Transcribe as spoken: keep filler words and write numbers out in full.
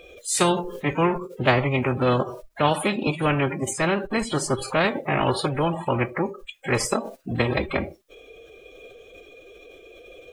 So before diving into the topic, if you are new to this channel, please do subscribe and also don't forget to press the bell icon.